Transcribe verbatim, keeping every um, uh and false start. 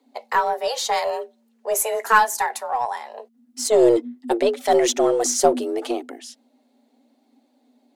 At elevation, we see the clouds start to roll in. Soon, a big thunderstorm was soaking the campers.